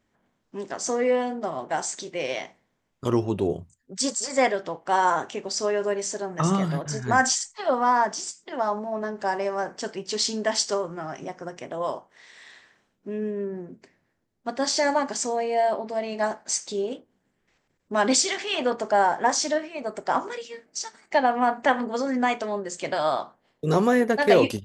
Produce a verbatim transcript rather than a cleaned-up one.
なんかそういうのが好きで、なるほど。ジ、ジゼルとか結構そういう踊りするんですああ、はいけど、ジ、はいはい。まあジゼルは、ジゼルはもうなんかあれはちょっと一応死んだ人の役だけど、うん、私はなんかそういう踊りが好き。まあレシルフィードとか、ラッシュルフィードとかあんまり言うんじゃないから、まあ多分ご存知ないと思うんですけど、名前だなんかゆ、けはお聞き